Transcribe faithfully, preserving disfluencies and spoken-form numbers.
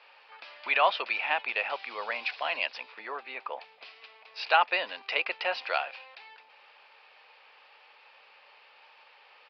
We'd also be happy to help you arrange financing for your vehicle. Stop in and take a test drive.